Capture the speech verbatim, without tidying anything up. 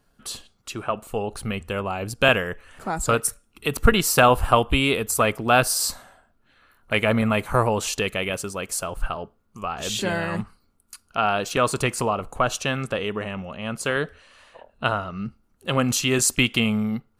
to help folks make their lives better. Classic. So it's it's pretty self-helpy. It's like less like I mean like her whole shtick I guess is like self-help vibes. Sure. You know? Uh, she also takes a lot of questions that Abraham will answer. Um, and when she is speaking